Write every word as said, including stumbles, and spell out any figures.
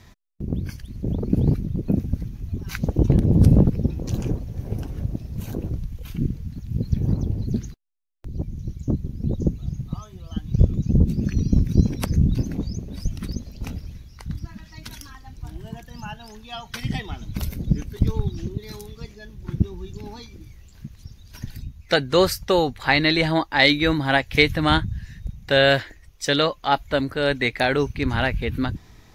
तो दोस्तों फाइनली हम आई गयो मारा खेत में। तो चलो आप तमको देखाड़ू कि मारा खेत में